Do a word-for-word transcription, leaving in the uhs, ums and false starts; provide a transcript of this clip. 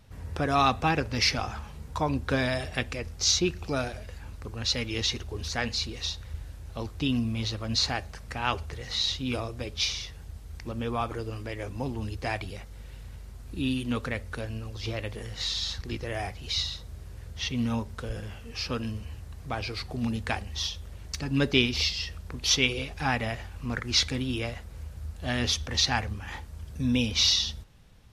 Però a part d'això, com que aquest cicle, per una sèrie de circumstàncies, el tinc més avançat que altres, jo veig la meva obra d'una manera molt unitària i no crec que en els gèneres literaris, sinó que són vasos comunicants. Tanmateix, potser ara m'arriscaria a expressar-me més